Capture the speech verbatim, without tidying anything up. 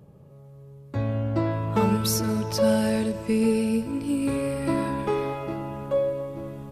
I'm so tired of being here.